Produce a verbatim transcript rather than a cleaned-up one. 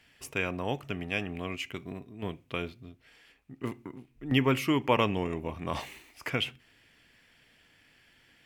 Постоянно окна меня немножечко, н ну, то есть, н в в небольшую паранойю вогнал, скажем.